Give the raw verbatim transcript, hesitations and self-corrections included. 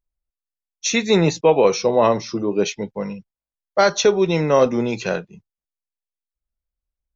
چیزی نیست بابا، شما هم شلوغش میکنین. بچه بودیم نادونی کردیم.